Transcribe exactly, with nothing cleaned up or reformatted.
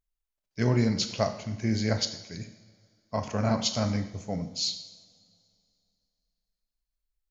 The audience clapped enthusiastically after an outstanding performance.